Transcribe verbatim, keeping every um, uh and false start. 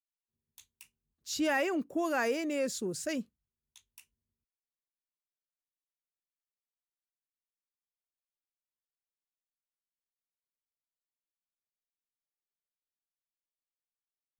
Ciyayin koraye ne sosai.